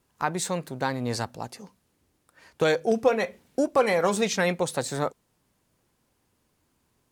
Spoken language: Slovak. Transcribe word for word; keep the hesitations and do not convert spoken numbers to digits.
aby som tú daň nezaplatil. To je úplne, úplne rozličná impostácia.